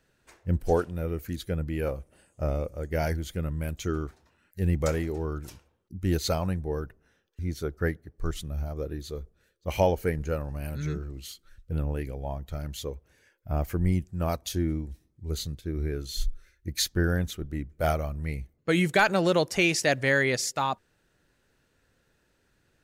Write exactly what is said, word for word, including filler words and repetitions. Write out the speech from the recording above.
important that if he's going to be a, a, a guy who's going to mentor anybody or be a sounding board, he's a great person to have that. He's a, a Hall of Fame general manager mm-hmm. who's been in the league a long time. So uh, for me not to listen to his experience would be bad on me. But you've gotten a little taste at various stops.